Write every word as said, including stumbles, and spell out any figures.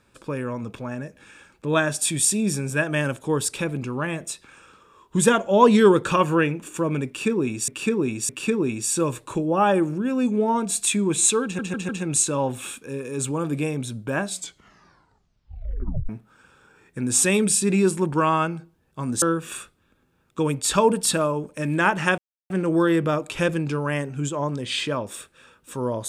player on the planet. The last two seasons, that man, of course, Kevin Durant, who's out all year recovering from an Achilles, Achilles, Achilles. So if Kawhi really wants to assert himself as one of the game's best, in the same city as LeBron, on the turf, going toe-to-toe, and not having to worry about Kevin Durant, who's on the shelf for all